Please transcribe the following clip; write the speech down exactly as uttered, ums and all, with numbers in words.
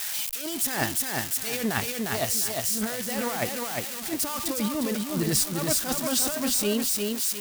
Anytime, Anytime, day or night. Day or night. Yes, yes, you heard that right. You can talk to a human to discuss customer service team.